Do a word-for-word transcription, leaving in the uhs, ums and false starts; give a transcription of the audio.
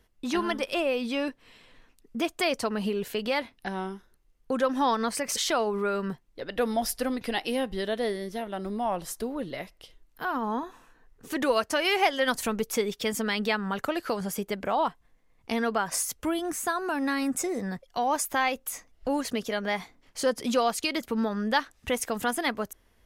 Jo uh. men det är ju, detta är Tommy Hilfiger. Uh. Och de har någon slags showroom. Ja men då måste de kunna erbjuda dig en jävla normal storlek. Ja, för då tar jag ju hellre något från butiken som är en gammal kollektion som sitter bra. Än att bara Spring Summer nitton. Astajt, osmickrande. Så att jag ska ju dit på måndag. Presskonferensen är på